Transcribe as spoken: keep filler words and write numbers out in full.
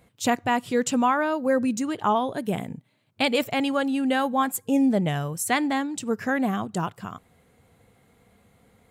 Check back here tomorrow where we do it all again. And if anyone you know wants in the know, send them to recur now dot com.